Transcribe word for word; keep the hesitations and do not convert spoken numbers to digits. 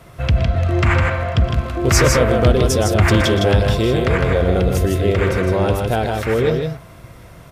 What's up, everybody? It's Afro D J Mac here, and I got another free Ableton Live pack for you.